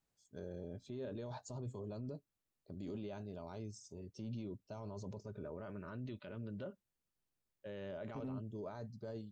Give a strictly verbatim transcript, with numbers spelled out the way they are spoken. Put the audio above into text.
آه، في ليا واحد صاحبي في هولندا، كان بيقول لي يعني لو عايز تيجي وبتاع، وانا اظبط لك الاوراق من عندي وكلام من ده. آه، اجي اقعد مم. عنده، قاعد بقى